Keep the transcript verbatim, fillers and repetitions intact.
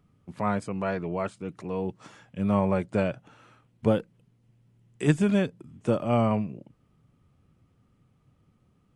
find somebody to wash their clothes and all like that. But isn't it the um